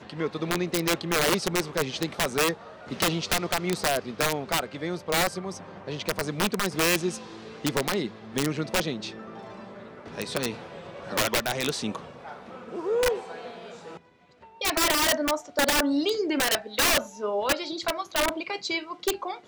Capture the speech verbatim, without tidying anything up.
que, meu, todo mundo entendeu que, meu, é isso mesmo que a gente tem que fazer e que a gente tá no caminho certo. Então, cara, que vem os próximos, a gente quer fazer muito mais vezes e vamos aí, venham junto com a gente. É isso aí. Agora guardar Halo cinco. Uhul! E agora é a hora do nosso tutorial lindo e maravilhoso. Hoje a gente vai mostrar um aplicativo que